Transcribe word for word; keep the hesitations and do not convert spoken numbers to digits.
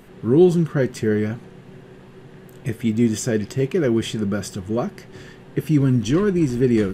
Rules and criteria. If you do decide to take it, I wish you the best of luck. If you enjoy these videos,